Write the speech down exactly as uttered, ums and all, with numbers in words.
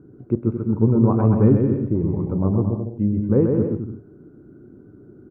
gibt es im Grunde nur ein Weltsystem und man muss dieses Weltsystem